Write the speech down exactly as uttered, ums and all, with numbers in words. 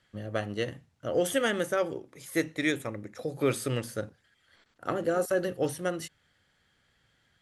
Ya bence. Ya Osimhen mesela hissettiriyor sana bu çok hırsı mırsı. Ama Galatasaray'da Osimhen dışında